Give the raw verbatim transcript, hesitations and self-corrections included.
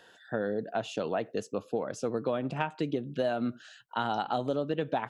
heard a show like this before. So we're going to have to give them uh, a little bit of background